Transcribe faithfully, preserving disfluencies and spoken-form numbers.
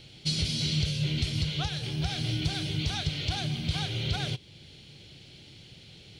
Hey, hey, hey, hey, hey, hey, hey.